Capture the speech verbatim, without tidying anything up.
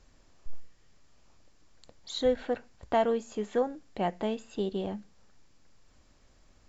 шифр второй сезон пятая серия